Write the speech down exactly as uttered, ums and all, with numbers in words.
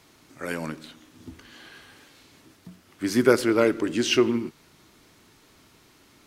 rajonit. Vizita e sekretarit përgjithshëm